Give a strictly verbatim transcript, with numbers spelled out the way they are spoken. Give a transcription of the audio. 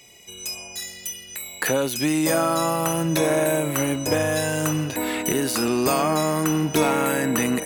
'Cause beyond every bend is a long blinding